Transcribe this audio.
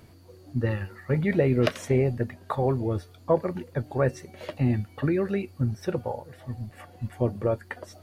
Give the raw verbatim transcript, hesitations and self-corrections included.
The regulators said that the call was "overly aggressive" and "clearly unsuitable for broadcast".